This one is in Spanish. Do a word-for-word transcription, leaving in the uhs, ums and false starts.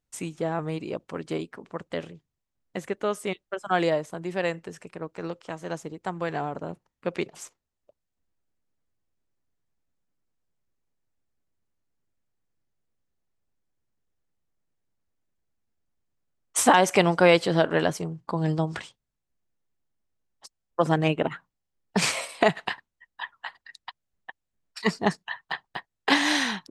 Sí, ya me iría por Jake o por Terry. Es que todos tienen personalidades tan diferentes que creo que es lo que hace la serie tan buena, ¿verdad? ¿Qué opinas? Sabes que nunca había hecho esa relación con el nombre. Rosa Negra.